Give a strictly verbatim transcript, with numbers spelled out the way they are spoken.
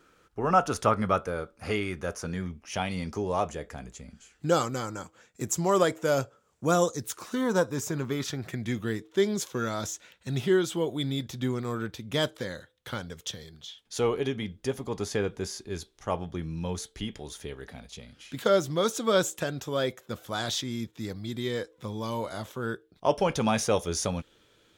But we're not just talking about the, hey, that's a new shiny and cool object kind of change. No, no, no. It's more like the, well, it's clear that this innovation can do great things for us, and here's what we need to do in order to get there kind of change. So it'd be difficult to say that this is probably most people's favorite kind of change. Because most of us tend to like the flashy, the immediate, the low effort. I'll point to myself as someone